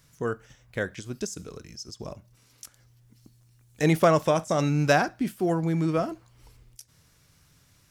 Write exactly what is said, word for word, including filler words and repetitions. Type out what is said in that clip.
for characters with disabilities as well. Any final thoughts on that before we move on?